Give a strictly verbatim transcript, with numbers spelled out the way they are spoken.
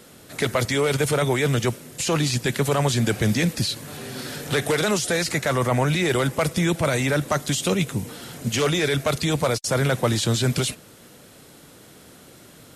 que el Partido Verde fuera gobierno, yo solicité que fuéramos independientes. Recuerden ustedes que Carlos Ramón lideró el partido para ir al pacto histórico, yo lideré el partido para estar en la coalición centro.